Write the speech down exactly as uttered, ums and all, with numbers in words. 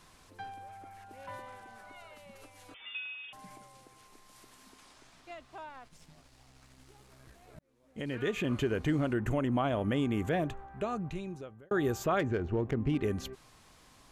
In addition to the two hundred twenty mile main event, dog teams of various sizes will compete in